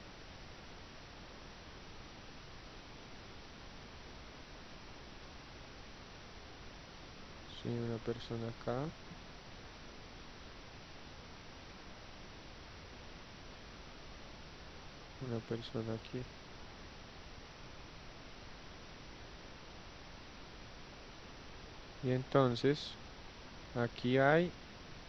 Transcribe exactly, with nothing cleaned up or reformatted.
Sí, una persona acá. Una persona aquí. Y entonces, aquí hay